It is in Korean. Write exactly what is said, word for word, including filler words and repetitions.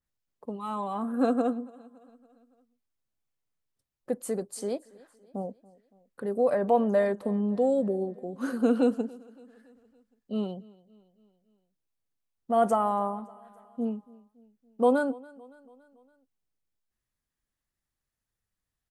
고마워. 그치, 그치. 어. 그리고 앨범 낼 돈도 모으고. 응, 맞아. 응. 너는,